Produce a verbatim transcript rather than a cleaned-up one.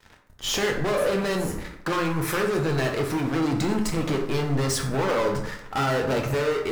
Sure. Well, and then going further than that, if we really do take it in this world, uh, like there,